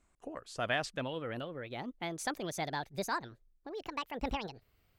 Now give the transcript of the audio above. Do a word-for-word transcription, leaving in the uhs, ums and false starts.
Of course. I've asked them over and over again. And something was said about this autumn. When will you come back from Pimperingen?